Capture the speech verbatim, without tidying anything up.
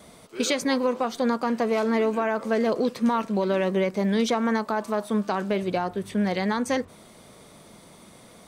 Հիշեցնենք, որ պաշտոնական տվյալներով վարակվել է ութ մարդ, բոլորը գրեթե նույն ժամանակահատվածում տարբեր վիրահատություններ են անցել,